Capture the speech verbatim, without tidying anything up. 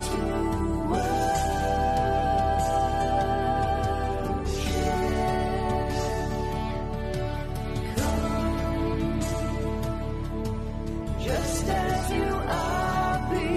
Just as you are.